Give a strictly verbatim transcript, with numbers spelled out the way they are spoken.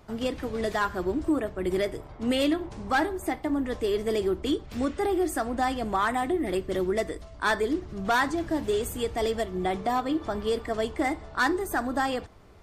பங்கேற்க உள்ளதாகவும் கூறப்படுகிறது. மேலும் வரும் சட்டமன்ற தேர்தலையொட்டி முத்தரையர் சமுதாய மாநாடு நடைபெறவுள்ளது. அதில் பாஜக தேசிய தலைவர் நட்டாவை பங்கேற்க வைக்க அந்த சமுதாய